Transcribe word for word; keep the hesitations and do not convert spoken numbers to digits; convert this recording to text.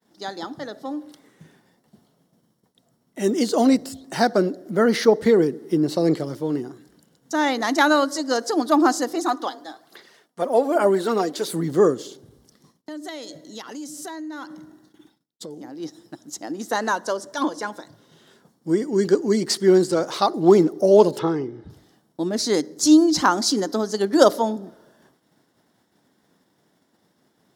比較涼快的風。And it's only happened very short period in Southern California. 在南加州这个这种状况是非常短的。But over Arizona, it just reversed. 但在亚利桑那州，亚利亚利桑那州刚好相反。We we we experience the hot wind all the time. 我们是经常性的都是这个热风。